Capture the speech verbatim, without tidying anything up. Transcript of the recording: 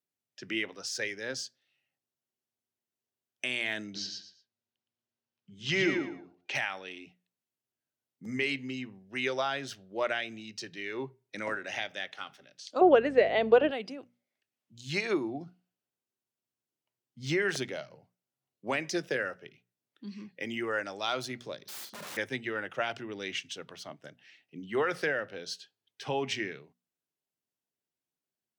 to be able to say this. And you, Callie, made me realize what I need to do in order to have that confidence. Oh, what is it? And what did I do? You, years ago, went to therapy, mm-hmm. and you were in a lousy place. I think you were in a crappy relationship or something. And your therapist told you,